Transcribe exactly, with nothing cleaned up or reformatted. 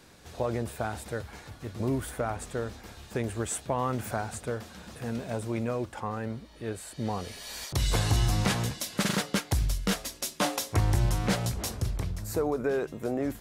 Plug in faster, it moves faster, things respond faster, and as we know, time is money. So with the, the new